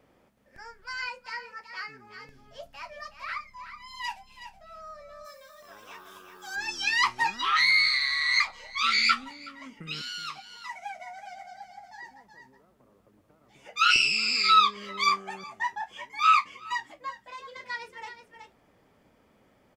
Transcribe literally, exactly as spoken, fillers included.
Mamá, están matando. Están matando. No, no, no, no, ya. No, ya. No, espera aquí, no acabes, espera, espera.